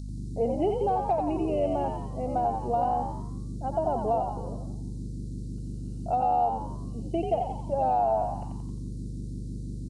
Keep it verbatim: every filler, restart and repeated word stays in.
Is this knockout media in my in my line? I thought I blocked it. Um, think uh,